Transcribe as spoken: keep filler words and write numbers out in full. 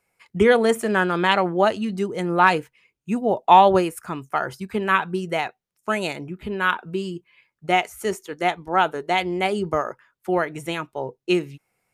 Dear listener, no matter what you do in life, you will always come first. You cannot be that friend. You cannot be that sister, that brother, that neighbor, for example, if